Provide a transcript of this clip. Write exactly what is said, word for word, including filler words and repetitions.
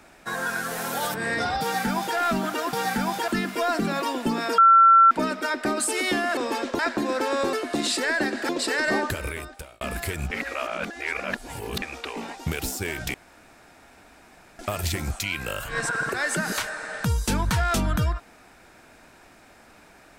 E o carro não, nunca tem porta-luva, porta-calcinha, a coroa de xereca, xereca. Carreta Argentina, Mercedes Argentina.